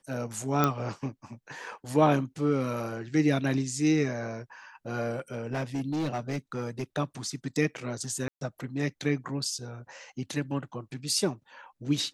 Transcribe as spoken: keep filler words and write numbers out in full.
euh, voir, euh, voir un peu, euh, je vais dire, analyser euh, euh, euh, l'avenir avec euh, des cas possibles. Peut-être euh, ce serait sa première très grosse euh, et très bonne contribution. Oui,